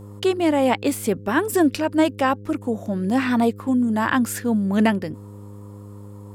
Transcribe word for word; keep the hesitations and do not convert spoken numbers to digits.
केमेराया एसेबां जोंख्लाबनाय गाबफोरखौ हमनो हानायखौ नुना आं सोमोनांदों।